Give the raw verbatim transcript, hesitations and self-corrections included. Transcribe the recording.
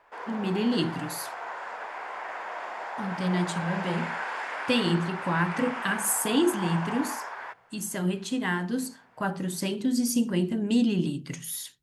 em mililitros. Alternativa B, tem entre quatro a seis litros e são retirados quatrocentos e cinquenta mililitros.